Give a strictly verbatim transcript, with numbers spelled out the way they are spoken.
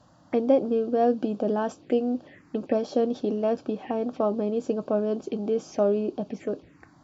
and that may well be the lasting impression he left behind for many Singaporeans in this sorry episode.